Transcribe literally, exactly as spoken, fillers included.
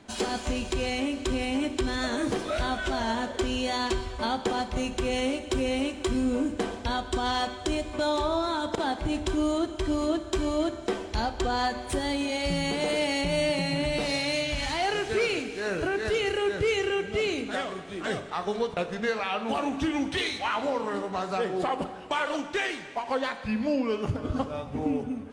Apati ke ketna, apatia, apati ke keku, apati to, apati kut kut kut, apataye. Ayo Rudi, Rudi, Rudi, Rudi. Aku mau dadine ranu. Pak Rudi, Rudi. Wawur masaku. Pak Rudi, pokoknya dimu lho.